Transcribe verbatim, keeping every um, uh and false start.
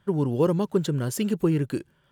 ஒரு ஓரமா கொஞ்சம் நசுங்கி போயிருக்கு.